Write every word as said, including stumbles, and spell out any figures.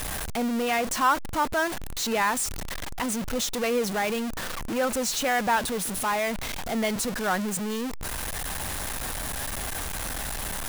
"And may I talk, Papa?" she asked, as he pushed away his writing, wheeled his chair about towards the fire, and then took her on his knee.